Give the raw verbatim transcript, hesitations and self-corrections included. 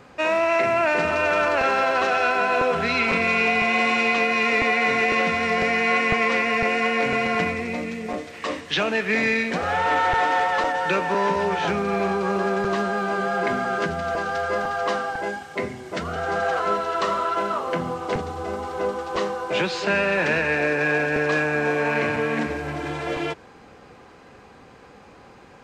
J'en ai vu de beaux jours. Je sais